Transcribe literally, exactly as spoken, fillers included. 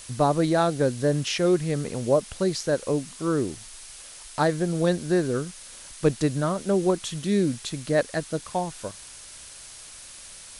Baba Yaga then showed him in what place that oak grew. Ivan went thither, but did not know what to do to get at the coffer.